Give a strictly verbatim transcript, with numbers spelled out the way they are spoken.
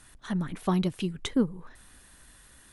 I might find a few too.